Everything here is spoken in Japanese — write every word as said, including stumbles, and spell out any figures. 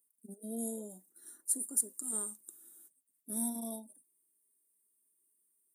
おお、そっかそっか。ああ、